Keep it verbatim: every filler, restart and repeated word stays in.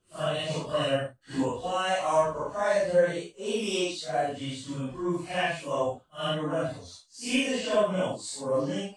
financial planner to apply our proprietary eighty-eight strategies to improve cash flow on your rentals. See the show notes for a link